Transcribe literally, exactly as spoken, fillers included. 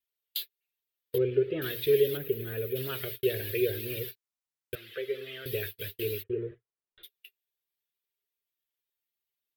Pol lutino acholi ma kinywalogi mwaka pyera aryo angec dong pe gimïö dek lakilo kilo.